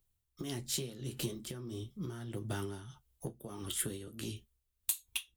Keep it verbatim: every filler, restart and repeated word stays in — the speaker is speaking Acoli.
me acel i kin jami ma lubanga okwongo cweyogi.